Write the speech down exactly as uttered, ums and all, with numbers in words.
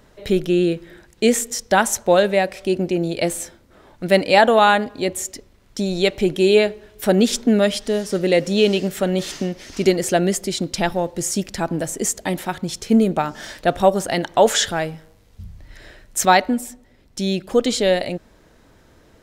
P G ist das Bollwerk gegen den I S. Und wenn Erdogan jetzt die J P G vernichten möchte, so will er diejenigen vernichten, die den islamistischen Terror besiegt haben. Das ist einfach nicht hinnehmbar. Da braucht es einen Aufschrei. Zweitens, die kurdische